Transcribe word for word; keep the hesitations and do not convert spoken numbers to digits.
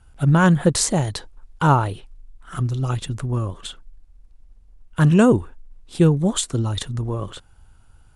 a man had said, I am the light of the world. And lo, here was the light of the world.